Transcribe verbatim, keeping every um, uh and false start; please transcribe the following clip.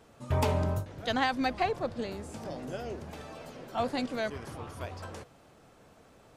Can I have my paper, please? Oh, no. Oh, thank you very much.